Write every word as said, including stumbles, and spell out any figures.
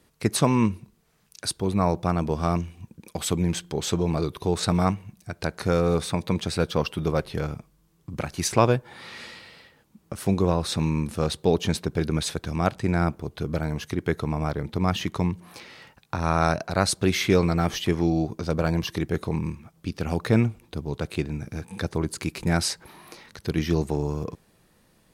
Keď som spoznal Pána Boha osobným spôsobom a dotkol sa ma, tak som v tom čase začal študovať v Bratislave. Fungoval som v spoločenstve pri dome svätého Martina pod Braňom Škripekom a Máriom Tomášikom. A raz prišiel na návštevu za Braňom Škripekom Peter Hocken, to bol taký jeden katolický kňaz, ktorý žil vo